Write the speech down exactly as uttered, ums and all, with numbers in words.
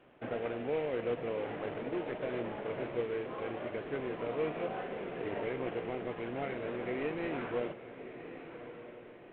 Tacuarembó, el otro Paysandú, que están en proceso de planificación y desarrollo, y esperemos que se puedan confirmar el año que viene, igual